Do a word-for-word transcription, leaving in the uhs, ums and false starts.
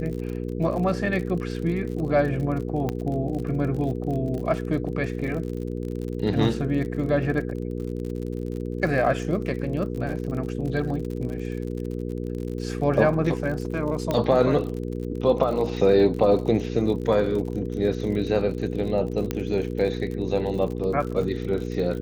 Uma, uma cena que eu percebi, o gajo marcou com o primeiro golo com, acho que foi com o pé esquerdo. Uhum. Eu não sabia que o gajo era canhoto. Quer dizer, acho eu que é canhoto, né? Também não costumo dizer muito, mas se for já há uma diferença em relação ao pai. Não, opa, não sei, opa, conhecendo o pai, eu que me conheço, o meu já deve ter treinado tanto os dois pés que aquilo já não dá para, ah. para diferenciar.